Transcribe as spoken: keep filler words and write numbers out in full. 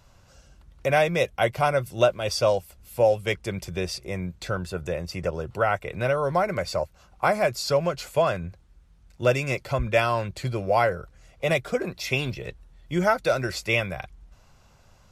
And I admit, I kind of let myself fall victim to this in terms of the N C double A bracket. And then I reminded myself, I had so much fun letting it come down to the wire, and I couldn't change it. You have to understand that.